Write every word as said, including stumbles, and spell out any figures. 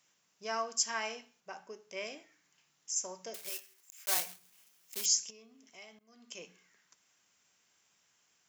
Yao Cai Bak Kut Teh, salted egg fried fish skin and mooncake.